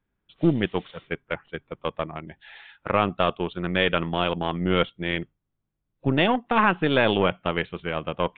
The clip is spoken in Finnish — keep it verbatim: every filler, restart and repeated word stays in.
kummitukset sitten, sitten tota noin, niin rantautuu sinne meidän maailmaan myös, niin kun ne on vähän silleen luettavissa sieltä, että okei,